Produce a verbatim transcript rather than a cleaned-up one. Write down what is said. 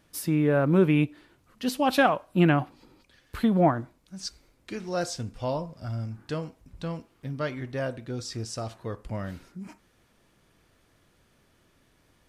see a movie, just watch out, you know, pre-warn. That's a good lesson, Paul. Um, don't don't invite your dad to go see a softcore porn.